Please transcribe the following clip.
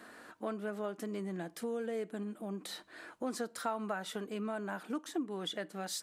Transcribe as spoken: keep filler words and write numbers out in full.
Und wir wollten in der Natur leben. Und unser Traum war schon immer, nach Luxemburg etwas